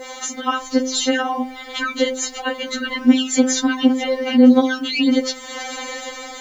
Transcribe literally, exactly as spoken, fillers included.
lost its shell, dropped its foot into an amazing swimming fin and elongated its